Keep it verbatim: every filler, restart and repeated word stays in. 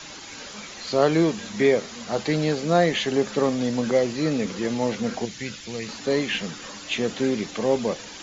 салют сбер а ты не знаешь электронные магазины где можно купить плейстейшен четыре проба